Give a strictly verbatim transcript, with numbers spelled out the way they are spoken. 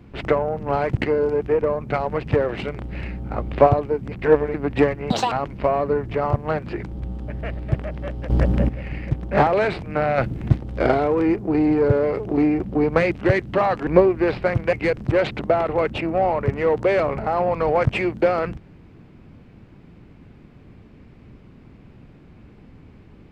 stone like uh, they did on Thomas Jefferson. I'm father of Germany, Virginia, and I'm father of John Lindsay. Now listen, uh, uh, we we uh, we we made great progress. Moved this thing to get just about what you want in your bill. Now I want to know what you've done.